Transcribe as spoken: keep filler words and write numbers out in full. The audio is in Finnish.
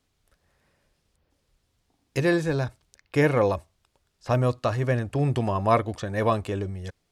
Edellisellä kerralla saimme ottaa hivenen tuntumaan Markuksen evankeliumin